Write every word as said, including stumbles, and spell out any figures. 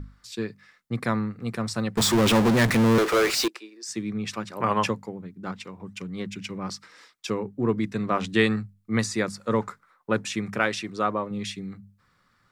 ste nikam, nikam sa neposúvaš, alebo nejaké nové projektíky si vymýšľať, alebo ano. čokoľvek, dáčo, čo, niečo, čo vás, čo urobí ten váš deň, mesiac, rok lepším, krajším, zábavnejším.